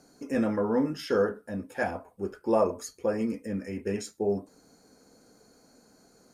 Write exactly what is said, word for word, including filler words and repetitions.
In a maroon shirt and cap with gloves playing in a baseball